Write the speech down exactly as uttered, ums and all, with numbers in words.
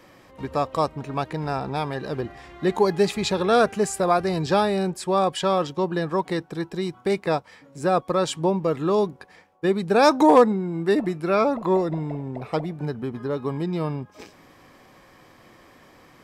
بطاقات مثل ما كنا نعمل قبل. ليكوا قديش في شغلات لسه بعدين: جاينت، سواب، شارج، جوبلين، روكيت، ريتريت، بيكا، زاب، رش، بومبر، لوج، بيبي دراجون. بيبي دراجون حبيبنا البيبي دراجون. مينيون